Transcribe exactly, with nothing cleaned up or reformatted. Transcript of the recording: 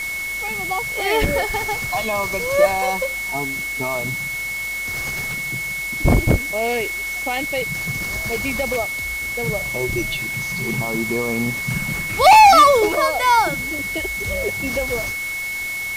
Hello, gotcha. I'm gone. Wait, fine, fight. Wait, do double up. Double up. Hey, big dude, how are you doing? Woo! Well done! Do double up.